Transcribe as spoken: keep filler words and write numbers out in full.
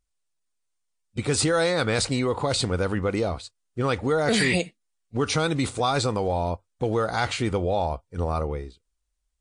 Because here I am asking you a question with everybody else. You know, like we're actually, right. we're trying to be flies on the wall, but we're actually the wall in a lot of ways.